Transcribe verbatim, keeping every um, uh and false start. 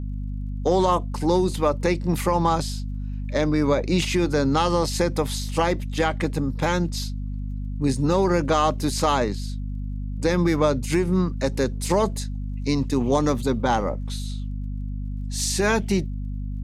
All our clothes were taken from us, and we were issued another set of striped jacket and pants, with no regard to size. Then we were driven at a trot into one of the barracks. Thirty